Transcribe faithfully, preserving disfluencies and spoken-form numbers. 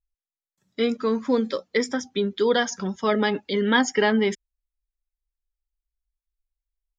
En conjunto, estas pinturas conforman el más grande